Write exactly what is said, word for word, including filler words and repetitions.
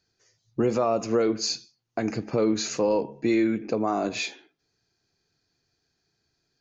Rivard wrote and composed for Beau Dommage.